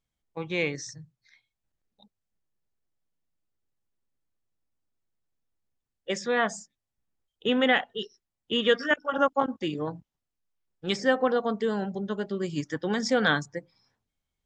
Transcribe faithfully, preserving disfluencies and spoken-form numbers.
Oye, ese. Eso es así. Y mira, y, y yo estoy de acuerdo contigo. Yo estoy de acuerdo contigo en un punto que tú dijiste. Tú mencionaste